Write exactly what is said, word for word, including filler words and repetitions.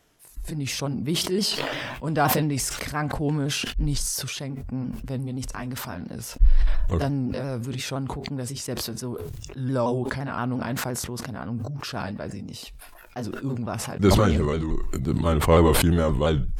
finde ich schon wichtig. Und da finde ich es krank komisch, nichts zu schenken, wenn mir nichts eingefallen ist. Okay. Dann äh, würde ich schon gucken, dass ich selbst so low, keine Ahnung, einfallslos, keine Ahnung, Gutschein, weiß ich nicht. Also irgendwas halt. Das meine ich, weil du, meine Frage war vielmehr, weil